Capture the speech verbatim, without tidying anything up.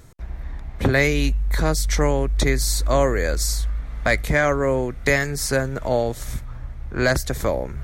Play Castro Tis Aureus by Carol Danson of Lastfm.